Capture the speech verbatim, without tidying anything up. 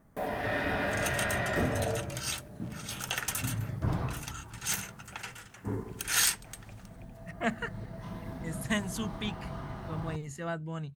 Está en su pick, como dice Bad Bunny.